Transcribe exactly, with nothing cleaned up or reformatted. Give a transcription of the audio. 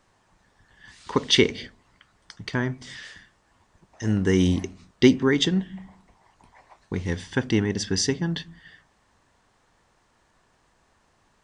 quick check. Okay, in the deep region we have fifty meters per second,